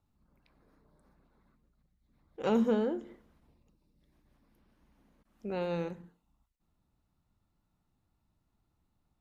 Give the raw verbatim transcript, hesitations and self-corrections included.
Ajá. Nah.